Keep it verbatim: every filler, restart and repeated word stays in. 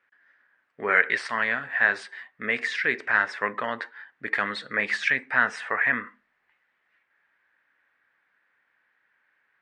Where Isaiah has "make straight paths for God" becomes "make straight paths for him".